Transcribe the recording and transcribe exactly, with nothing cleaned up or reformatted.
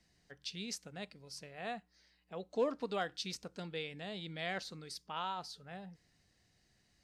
artista, né, que você é, é o corpo do artista também, né, imerso no espaço, né?